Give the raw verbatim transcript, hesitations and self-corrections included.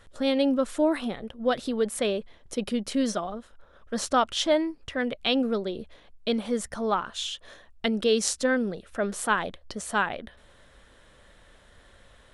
planning beforehand what he would say to Kutuzov, Rostopchin turned angrily in his kalash and gazed sternly from side to side.